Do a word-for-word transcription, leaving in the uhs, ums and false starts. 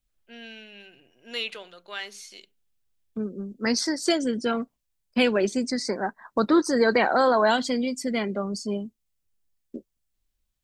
嗯那种的关系。嗯嗯，没事，现实中可以维系就行了。我肚子有点饿了，我要先去吃点东西。